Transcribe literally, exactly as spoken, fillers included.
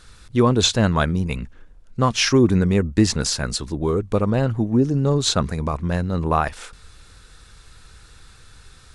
You understand my meaning. Not shrewd in the mere business sense of the word, but a man who really knows something about men and life.